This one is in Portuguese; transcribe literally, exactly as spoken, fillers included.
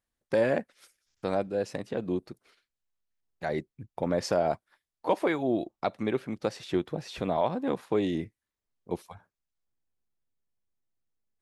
até tornar adolescente e adulto. Aí começa. Qual foi o a primeiro filme que tu assistiu? Tu assistiu na ordem ou foi. Ou foi...